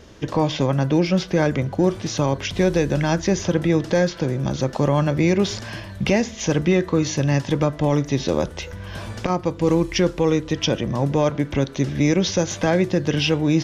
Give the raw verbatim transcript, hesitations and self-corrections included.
Kosova. Na dužnosti Aljbin Kurti saopštio da je donacija Srbije u testovima za koronavirus gest Srbije koji se ne treba politizovati. Papa poručio političarima u borbi protiv virusa stavite državu